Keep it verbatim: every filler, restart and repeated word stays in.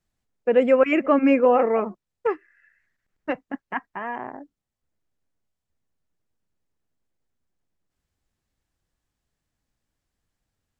Pero yo voy a ir con mi gorro. Ah,